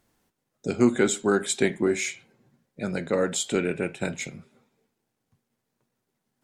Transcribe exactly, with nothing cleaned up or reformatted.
The hookahs were extinguished, and the guards stood at attention.